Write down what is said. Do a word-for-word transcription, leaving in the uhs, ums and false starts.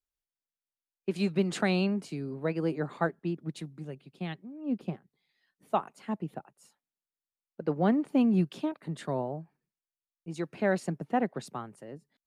If you've been trained to regulate your heartbeat, which you'd be like, you can't, you can. Thoughts, happy thoughts. But the one thing you can't control is your parasympathetic responses,